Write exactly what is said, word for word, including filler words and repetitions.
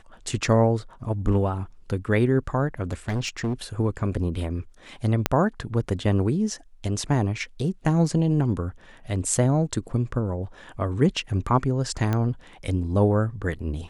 to Charles of Blois the greater part of the French troops who accompanied him, and embarked with the Genoese and Spanish, eight thousand in number, and sailed to Quimperle, a rich and populous town in Lower Brittany.